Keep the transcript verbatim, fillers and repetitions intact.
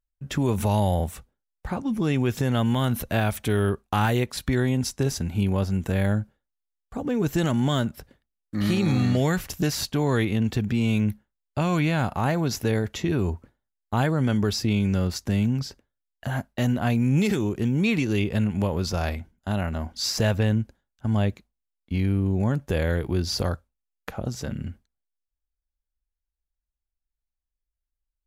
to evolve probably within a month after I experienced this and he wasn't there. Probably within a month, mm. he morphed this story into being, oh yeah, I was there too. I remember seeing those things. Uh, and I knew immediately, and what was I? I don't know, seven. I'm like, you weren't there. It was our cousin.